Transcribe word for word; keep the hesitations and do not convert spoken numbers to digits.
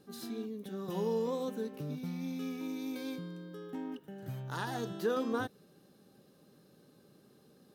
seem to hold the key. I don't mind.